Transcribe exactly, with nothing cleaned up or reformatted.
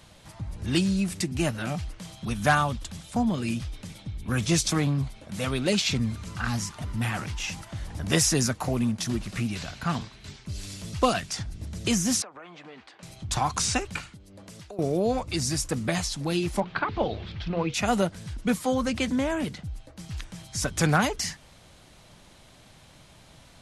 live together without formally registering their relation as a marriage. And this is according to Wikipedia dot com. But is this arrangement toxic? Or is this the best way for couples to know each other before they get married? So tonight,